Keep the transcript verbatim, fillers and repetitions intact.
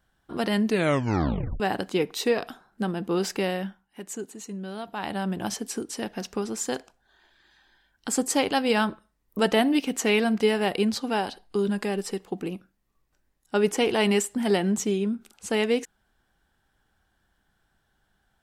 hvordan det er at være der direktør, når man både skal have tid til sine medarbejdere, men også have tid til at passe på sig selv. Og så taler vi om, hvordan vi kan tale om det at være introvert, uden at gøre det til et problem. Og vi taler i næsten halvanden time, så jeg vil ikke